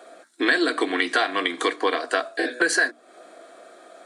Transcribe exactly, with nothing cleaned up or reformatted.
Nella comunità non incorporata è presente